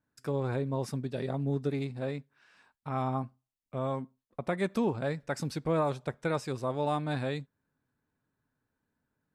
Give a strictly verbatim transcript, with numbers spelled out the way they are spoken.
hej, mal som byť aj ja múdry, hej. A, uh, a tak je tu, hej. Tak som si povedal, že tak teraz si ho zavoláme, hej.